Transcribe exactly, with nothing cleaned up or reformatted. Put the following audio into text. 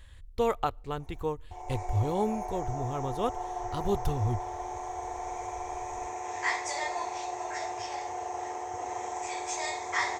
উত্তৰ আটলাণ্টিকৰ এক ভয়ংকৰ ধুমুহাৰ মাজত আবদ্ধ হৈ